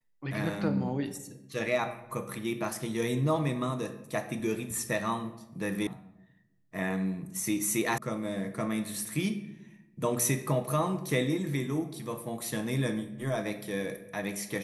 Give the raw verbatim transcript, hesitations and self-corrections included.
Exactement, euh, oui. se réapproprier parce qu'il y a énormément de catégories différentes de V R. Euh, c'est c'est comme, euh, comme industrie. Donc, c'est de comprendre quel est le vélo qui va fonctionner le mieux avec, euh, avec ce que